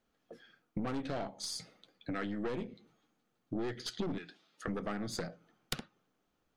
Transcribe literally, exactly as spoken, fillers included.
Money talks. And are you ready? We're excluded from the vinyl set.